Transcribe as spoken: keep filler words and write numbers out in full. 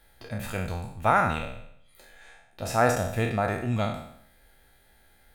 Entfremdung wahrnehme. Das heißt, dann fällt mal der Umgang